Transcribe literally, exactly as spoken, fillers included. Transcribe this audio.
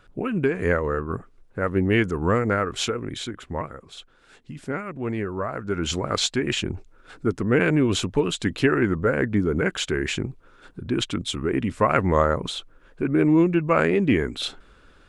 One day, however, having made the run out of seventy-six miles, he found when he arrived at his last station that the man who was supposed to carry the bag to the next station, a distance of eighty-five miles, had been wounded by Indians.